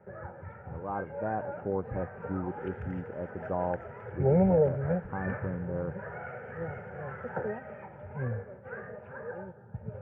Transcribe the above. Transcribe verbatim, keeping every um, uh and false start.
A lot of that, of course, has to do with issues at the golf. Time frame there.